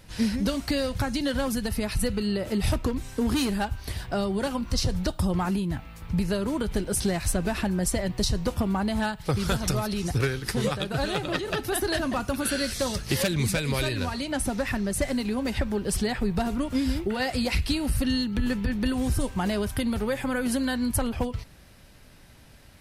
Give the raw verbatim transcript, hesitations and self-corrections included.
دونك قاعدين نراو زاد في احزاب الحكم وغيرها ورغم تشدقهم علينا بضرورة الإصلاح صباحا مساء تشدقهم معناها يظهروا علينا غير بتفسر لهم بعد تفسر لك تو يفلموا يفلموا علينا علينا صباحا مساء اللي هم يحبوا الإصلاح ويبهروا ويحكيوا في بالوثوق معناها واثقين من رواحهم راه يلزمنا نصلحوا